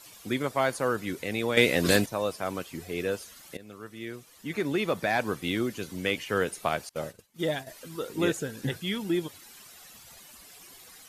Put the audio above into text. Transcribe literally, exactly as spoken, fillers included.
leave a five-star review anyway, and then tell us how much you hate us in the review. You can leave a bad review, just make sure it's five stars. Yeah, l- listen, yeah. if you leave a